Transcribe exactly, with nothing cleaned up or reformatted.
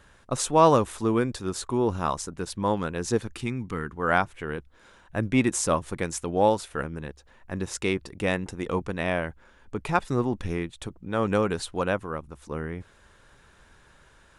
A swallow flew into the schoolhouse at this moment as if a kingbird were after it, and beat itself against the walls for a minute, and escaped again to the open air, but Captain Littlepage took no notice whatever of the flurry.